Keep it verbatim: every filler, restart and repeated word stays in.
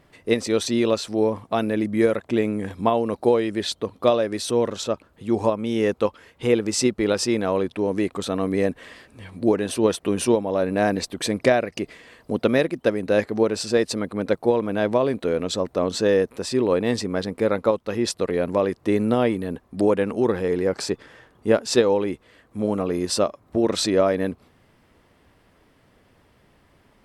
Ensio Siilasvuo, Anneli Björkling, Mauno Koivisto, Kalevi Sorsa, Juha Mieto, Helvi Sipilä. Siinä oli tuo Viikkosanomien vuoden suosituin suomalainen äänestyksen kärki. Mutta merkittävintä ehkä vuodessa seitsemänkymmentäkolme näin valintojen osalta on se, että silloin ensimmäisen kerran kautta historian valittiin nainen vuoden urheilijaksi. Ja se oli Muuna-Liisa Pursiainen.